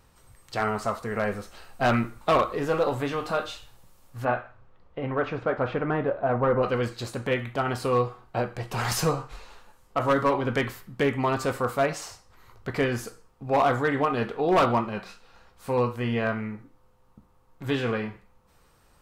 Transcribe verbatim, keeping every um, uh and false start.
jamming myself through lasers. Um, oh, is a little visual touch that, in retrospect, I should have made a robot that was just a big dinosaur, a big dinosaur, a robot with a big, big monitor for a face. Because what I really wanted, all I wanted for the um, visually,